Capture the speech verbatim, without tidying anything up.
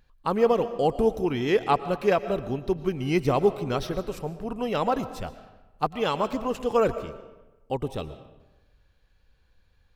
আমি আমার অটো করে আপনাকে আপনার গন্তব্যে নিয়ে যাব কিনা সেটা তো সম্পূর্ণই আমার ইচ্ছা। আপনি আমাকে প্রশ্ন করার কে? অটো চালক